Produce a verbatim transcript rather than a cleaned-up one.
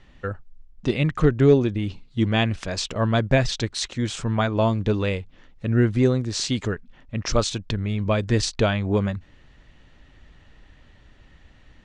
The incredulity you manifest are my best excuse for my long delay in revealing the secret entrusted to me by this dying woman.